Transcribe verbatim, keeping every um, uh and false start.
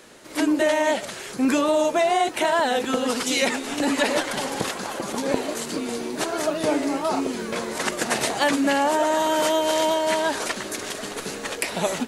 근데 고백하고 싶은데 안나